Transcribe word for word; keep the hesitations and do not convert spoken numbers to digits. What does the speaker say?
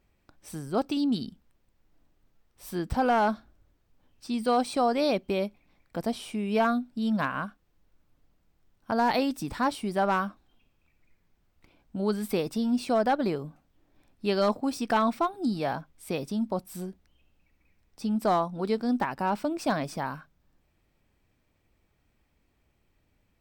持续低迷。除脱了建造小台板搿只选项以外，阿拉还有其他选择伐？我是财经小 W， 一个欢喜讲方言的财经博主。今朝我就跟大家分享一下